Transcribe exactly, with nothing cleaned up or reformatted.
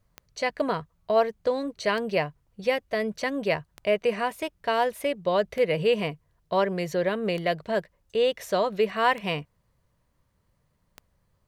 चकमा और तोंगचांग्या या तंचंग्या ऐतिहासिक काल से बौद्ध रहे हैं और मिज़ोरम में लगभग एक सौ विहार हैं।